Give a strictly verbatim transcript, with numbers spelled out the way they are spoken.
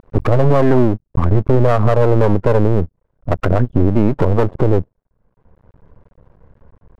దుకాణం వాళ్ళు పాడైపోయిన ఆహారాలను అమ్ముతారని అక్కడ ఏది కొనదలుచుకోలేదు.